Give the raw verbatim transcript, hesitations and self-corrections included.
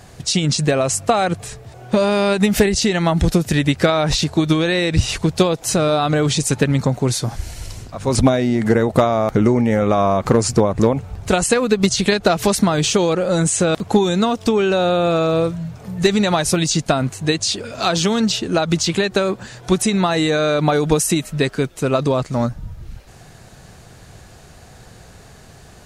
cinci de la start. Din fericire m-am putut ridica și cu dureri, cu tot am reușit să termin concursul. A fost mai greu ca luni la cross duatlon? Traseul de bicicletă a fost mai ușor, însă cu înotul devine mai solicitant. Deci ajungi la bicicletă puțin mai, mai obosit decât la duatlon.